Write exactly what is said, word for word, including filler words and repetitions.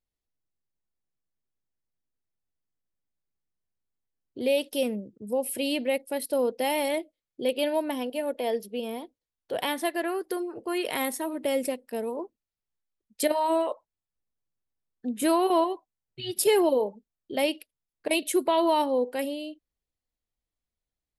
लेकिन वो free breakfast तो होता है, लेकिन वो महंगे होटल्स भी हैं। तो ऐसा करो, तुम कोई ऐसा होटल चेक करो जो जो पीछे हो, लाइक कहीं छुपा हुआ हो कहीं।